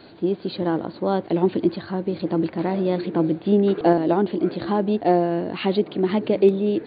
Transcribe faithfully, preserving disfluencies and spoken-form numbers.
السياسي، شراء الأصوات، العنف الانتخابي، خطاب الكراهية، الخطاب الديني، العنف الانتخابي، حاجات كما هكا اللي